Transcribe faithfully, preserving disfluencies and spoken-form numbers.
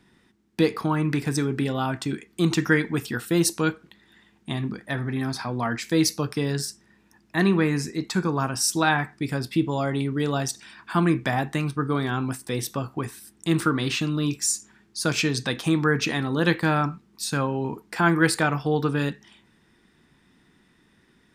Bitcoin because it would be allowed to integrate with your Facebook, and everybody knows how large Facebook is. Anyways, it took a lot of slack because people already realized how many bad things were going on with Facebook with information leaks, such as the Cambridge Analytica. So Congress got a hold of it.